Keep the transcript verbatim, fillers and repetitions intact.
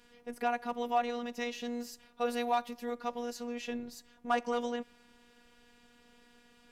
It's got a couple of audio limitations. Jose walked you through a couple of the solutions. Mic level in